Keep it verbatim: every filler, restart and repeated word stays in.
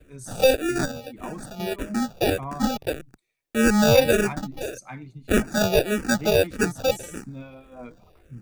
ist die Ausbildung. Ja, ist eigentlich nicht ganz richtig. Das ist eine